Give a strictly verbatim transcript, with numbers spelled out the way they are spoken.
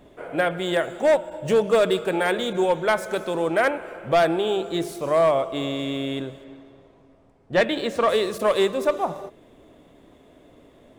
Nabi Yakub juga dikenali dua belas keturunan Bani Israel. Jadi Israel Israel itu siapa?